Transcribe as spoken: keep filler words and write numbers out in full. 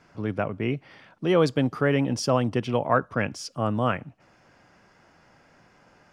I believe that would be. Leo has been creating and selling digital art prints online.